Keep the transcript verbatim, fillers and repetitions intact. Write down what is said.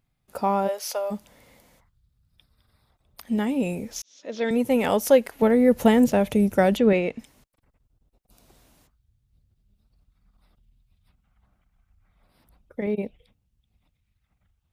cause. So nice. Is there anything else? Like, what are your plans after you graduate? Great.